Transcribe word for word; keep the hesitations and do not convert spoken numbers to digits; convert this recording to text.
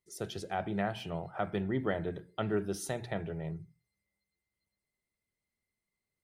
such as Abbey National, have been rebranded under the Santander name.